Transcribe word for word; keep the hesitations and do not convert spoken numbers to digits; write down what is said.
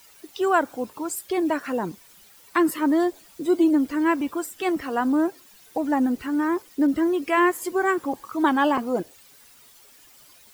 Q R क'डखौ scan दाखालाम। आं सानो जुदि नोंथाङा बेखौ स्केन खालामो अब्ला नोंथाङा नोंथांनि गासिबो रांखौ खोमाना लागोन।